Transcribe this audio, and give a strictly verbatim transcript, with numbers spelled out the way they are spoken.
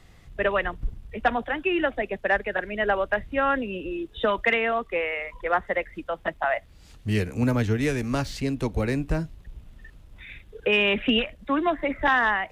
pero bueno, estamos tranquilos, hay que esperar que termine la votación y, y yo creo que, que va a ser exitosa esta vez. Bien, ¿una mayoría de más ciento cuarenta? Eh, sí, tuvimos esa...